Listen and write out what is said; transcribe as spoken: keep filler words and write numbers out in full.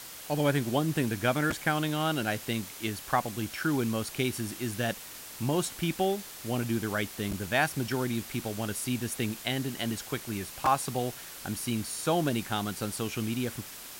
Although I think one thing the governor's counting on, and I think is probably true in most cases, is that most people want to do the right thing. The vast majority of people want to see this thing end and end as quickly as possible. I'm seeing so many comments on social media from